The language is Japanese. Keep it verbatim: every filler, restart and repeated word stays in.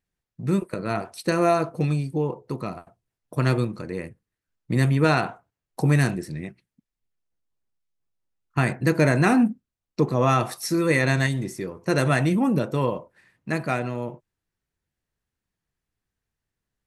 文化が、北は小麦粉とか粉文化で、南は米なんですね。はい。だから、なんとかは普通はやらないんですよ。ただ、まあ、日本だと、なんかあの、